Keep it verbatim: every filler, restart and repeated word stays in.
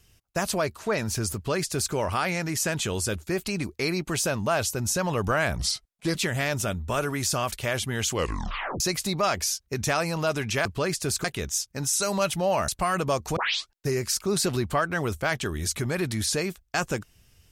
That's why Quince is the place to score high-end essentials at fifty to eighty percent less than similar brands. Get your hands on buttery soft cashmere sweaters, sixty bucks, Italian leather jacket, place to jackets, and so much more. It's part about Quince. They exclusively partner with factories committed to safe, ethical.